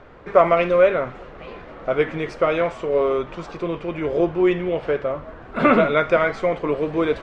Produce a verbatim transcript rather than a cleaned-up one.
Par Marie-Noël, oui. Avec une expérience sur euh, tout ce qui tourne autour du robot et nous en fait. Hein. L'interaction entre le robot et l'être